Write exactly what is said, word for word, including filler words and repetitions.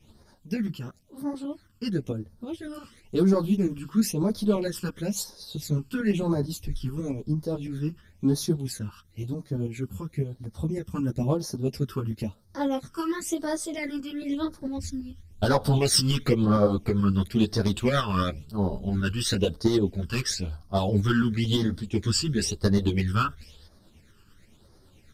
de Lucas. Bonjour. Et de Paul. Bonjour. Et aujourd'hui, donc du coup, c'est moi qui leur laisse la place. Ce sont eux les journalistes qui vont euh, interviewer Monsieur Boussard. Et donc, euh, je crois que le premier à prendre la parole, ça doit être toi, Lucas. Alors, comment s'est passée l'année deux mille vingt pour Monsigny? Alors, pour Monsigny, comme, euh, comme dans tous les territoires, euh, on, on a dû s'adapter au contexte. Alors, on veut l'oublier le plus tôt possible, cette année deux mille vingt.